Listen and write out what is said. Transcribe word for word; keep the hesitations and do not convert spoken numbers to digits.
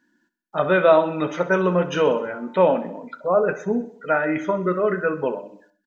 Aveva un fratello maggiore, Antonio, il quale fu tra i fondatori del Bologna.